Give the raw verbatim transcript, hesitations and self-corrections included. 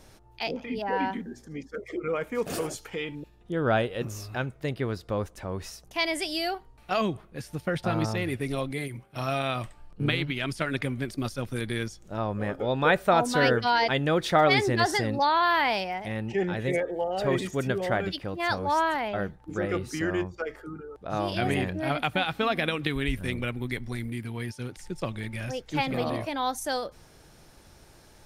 Why do, yeah. Why do you do this to me, Sykkuno? I feel toast pain. You're right. It's. I think it was both toasts. Ken, is it you? Oh, it's the first time um, we say anything all game. Uh, maybe. I'm starting to convince myself that it is. Oh man. Well, my thoughts oh my are. God. I know Charlie's Ken innocent. Doesn't lie. And Ken I think Toast He's wouldn't have tried honest. to kill Toast lie. or He's Ray. Like a bearded so. Oh I mean, man. I, I, feel, I feel like I don't do anything, but I'm gonna get blamed either way. So it's it's all good, guys. Wait, Ken, but you can also.